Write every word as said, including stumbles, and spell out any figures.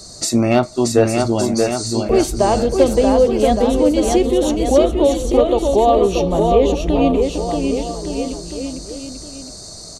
Cimento dessas doenças. O Estado também orienta os municípios quanto aos protocolos de manejo clínico.